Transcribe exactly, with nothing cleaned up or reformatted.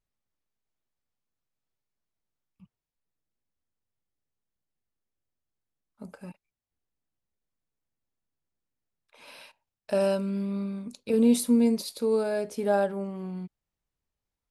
Ok. Hum, eu neste momento estou a tirar um,